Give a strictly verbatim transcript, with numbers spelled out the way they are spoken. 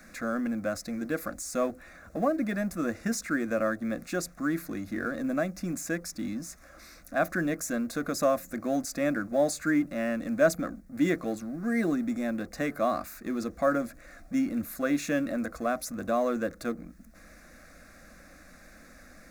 term and investing the difference. So I wanted to get into the history of that argument just briefly here. In the nineteen sixties, after Nixon took us off the gold standard, Wall Street and investment vehicles really began to take off. It was a part of the inflation and the collapse of the dollar that took